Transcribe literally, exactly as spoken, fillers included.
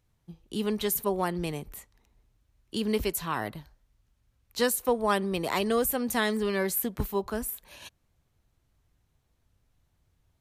even just for one minute, even if it's hard. Just for one minute. I know sometimes when we're super focused,